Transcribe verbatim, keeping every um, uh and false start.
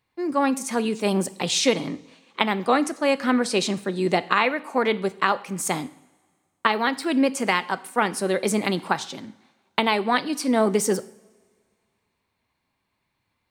I'm going to tell you things I shouldn't, and I'm going to play a conversation for you that I recorded without consent. I want to admit to that up front so there isn't any question. And I want you to know this is